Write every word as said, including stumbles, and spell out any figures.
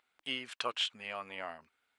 Eve touched me on the arm.